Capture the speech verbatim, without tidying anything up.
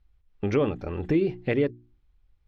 Джонатан, ты ред...